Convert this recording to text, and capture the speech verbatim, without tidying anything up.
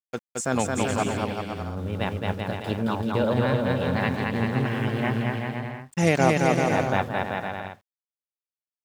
สนุกดีครับมีแบบแบบแบบกินน้องเยอะมากนะอาหารอาหารนะใช่ครับแบบแบบแบบ